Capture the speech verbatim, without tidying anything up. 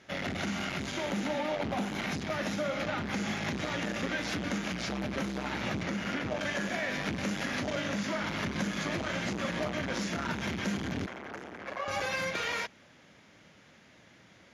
Storms roll over, sky turn up, flying permission, shut the fire. Keep on your head, deploy the trap, to wait until the bottom of the stack.